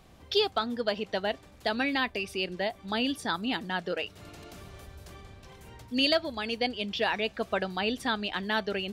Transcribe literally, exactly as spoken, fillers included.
முக்கிய பங்கு வகித்தவர் தமிழ்நாட்டை சேர்ந்த மயில்சாமி அண்ணாதுரை. நிலவு மனிதன் என்று அழைக்கப்படும் மயில்சாமி அண்ணாதுரையின்